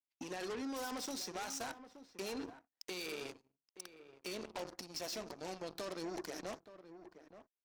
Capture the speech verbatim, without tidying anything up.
Y el algoritmo de Amazon se basa en, eh, en optimización, como un motor de búsqueda, ¿no?